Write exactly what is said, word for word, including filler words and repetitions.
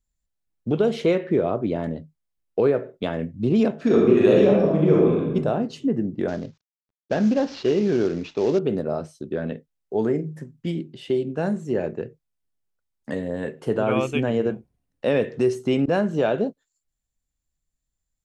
Bu da şey yapıyor abi yani. O yap yani biri yapıyor, biri de yapabiliyor bunu. Bir daha içmedim diyor hani. Ben biraz şeye görüyorum işte o da beni rahatsız ediyor. Yani olayın tıbbi şeyinden ziyade e, İrade tedavisinden ya da gibi. evet desteğinden ziyade